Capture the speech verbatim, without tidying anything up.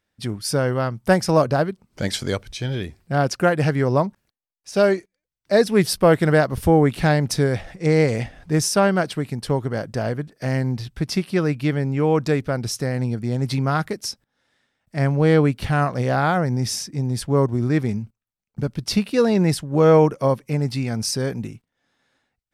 So um, thanks a lot, David. Thanks for the opportunity. Uh, it's great to have you along. So as we've spoken about before we came to air, there's so much we can talk about, David, and particularly given your deep understanding of the energy markets and where we currently are in this in this world we live in, but particularly in this world of energy uncertainty.